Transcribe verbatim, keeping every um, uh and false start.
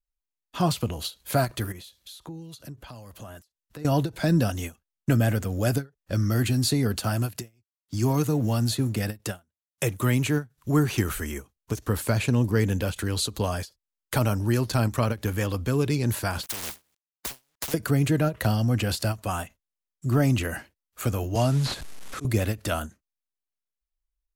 Hospitals, factories, schools, and power plants, they all depend on you. No matter the weather, emergency, or time of day, you're the ones who get it done. At Grainger, we're here for you with professional-grade industrial supplies. Count on real-time product availability and fast delivery. At Grainger dot com or just stop by. Grainger, for the ones who get it done.